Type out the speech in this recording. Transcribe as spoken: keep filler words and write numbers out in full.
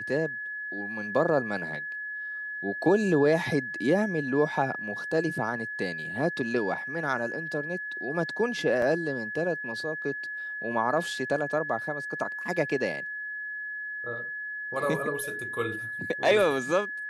كتاب ومن بره المنهج، وكل واحد يعمل لوحة مختلفة عن التاني. هاتوا اللوح من على الانترنت وما تكونش اقل من ثلاث مساقط ومعرفش ثلاث اربع خمس قطع حاجة كده يعني. آه. وانا وانا وست الكل. ايوه بالظبط.